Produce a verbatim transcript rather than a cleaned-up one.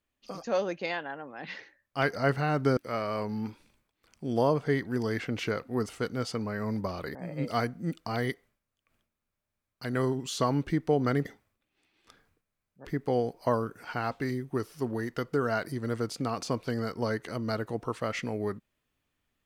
You uh, totally can. I don't mind. I, I've had the um, love-hate relationship with fitness and my own body. Right. I, I, I know some people, many people are happy with the weight that they're at, even if it's not something that like a medical professional would